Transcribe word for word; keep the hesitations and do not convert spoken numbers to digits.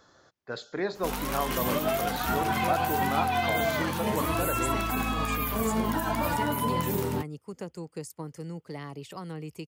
Després del final de les operacions va tornar al seu aquarterament. A tudományi kutatóközpont nukleáris analitikai